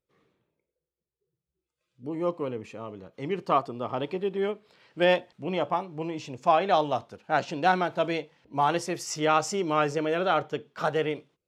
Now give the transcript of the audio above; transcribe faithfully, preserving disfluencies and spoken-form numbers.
Bu yok öyle bir şey abiler. Emir tahtında hareket ediyor ve bunu yapan, bunun işini faili Allah'tır. Ha şimdi hemen tabii maalesef siyasi malzemelere de artık kaderin